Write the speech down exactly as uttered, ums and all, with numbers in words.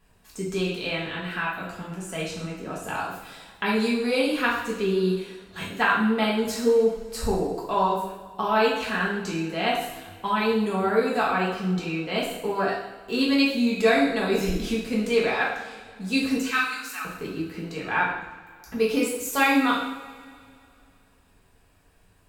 to dig in and have a conversation with yourself. And you really have to be like that mental talk of, I can do this, I know that I can do this, or even if you don't know that you can do it, you can tell yourself that you can do it. Because so much